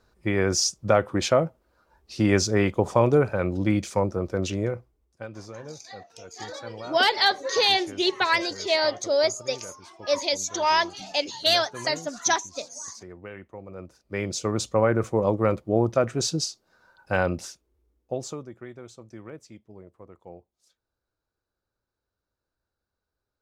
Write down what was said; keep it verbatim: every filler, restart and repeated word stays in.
is Doug Richard. He is a co-founder and lead front-end engineer and designer at uh, K X N Labs. One of Ken's defining characteristics is his strong, inherent sense of justice. It's a very prominent name service provider for Algorand wallet addresses, and also the creators of the Red Sea pooling protocol.